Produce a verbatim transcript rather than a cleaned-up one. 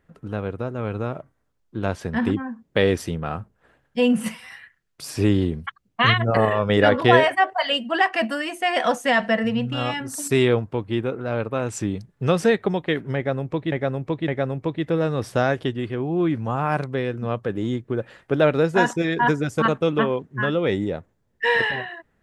la verdad, la verdad, la sentí Ajá. pésima. En se- Sí, no, mira Son como de que, esas películas que tú dices, o sea, perdí mi no, tiempo. sí, un poquito, la verdad, sí. No sé, como que me ganó un poquito, me ganó un poquito, me ganó un poquito la nostalgia. Yo dije, uy, Marvel, nueva película. Pues la verdad, desde Ah, ese, ah, desde hace ah, rato ah, lo, no ah. lo veía.